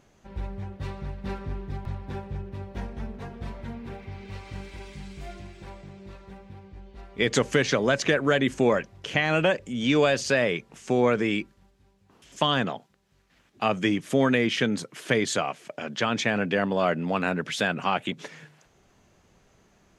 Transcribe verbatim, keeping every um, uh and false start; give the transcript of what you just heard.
It's official. Let's get ready for it. Canada, U S A for the final of the Four Nations face-off. Uh, John Shannon, Darren Millard, and one hundred percent Hockey.